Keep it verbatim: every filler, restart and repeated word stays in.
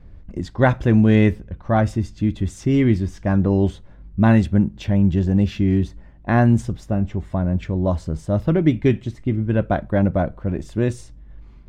It's grappling with a crisis due to a series of scandals, management changes and issues, and substantial financial losses. So I thought it'd be good just to give you a bit of background about Credit Suisse.